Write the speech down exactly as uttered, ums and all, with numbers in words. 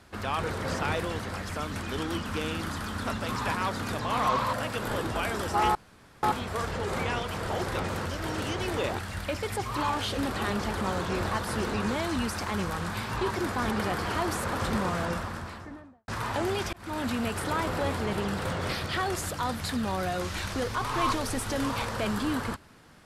My daughter's recitals and my son's Little League games. Thanks to Hauser tomorrow, I can play wireless virtual reality poker literally anywhere. If it's a flash in the pan technology of absolutely no use to anyone, you can find it at House of Tomorrow. Remember, only technology makes life worth living. House of Tomorrow. We'll upgrade your system, then you can